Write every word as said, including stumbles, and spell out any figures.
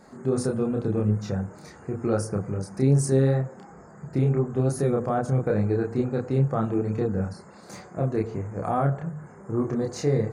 दो से दो में तो दो नीचे, फिर प्लस का प्लस, तीन से तीन रूट दो से अगर पाँच में करेंगे तो तीन का तीन, पाँच दूनी के दस। अब देखिए आठ रूट में छः